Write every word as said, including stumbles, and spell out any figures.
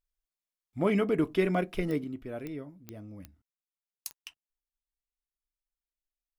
Moi nobedo ker mar Kenya higni piero ariyo gi ang'wen.